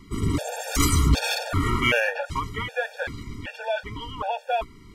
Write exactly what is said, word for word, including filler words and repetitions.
Neutralizing all hostile.